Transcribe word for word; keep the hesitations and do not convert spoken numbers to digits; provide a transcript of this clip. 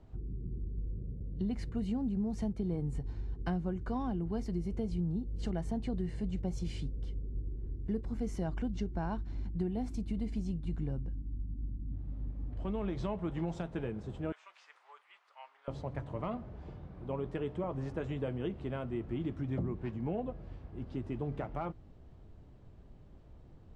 L'explosion du mont Saint Helens, un volcan à l'ouest des États-Unis, sur la ceinture de feu du Pacifique. Le professeur Claude Jopard de l'Institut de physique du globe. Prenons l'exemple du mont Saint Helens. C'est une éruption qui s'est produite en mille neuf cent quatre-vingts dans le territoire des États-Unis d'Amérique, qui est l'un des pays les plus développés du monde et qui était donc capable